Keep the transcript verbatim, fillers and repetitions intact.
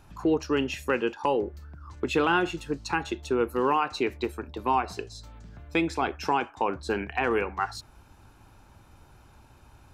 quarter inch threaded hole, which allows you to attach it to a variety of different devices, things like tripods and aerial masts.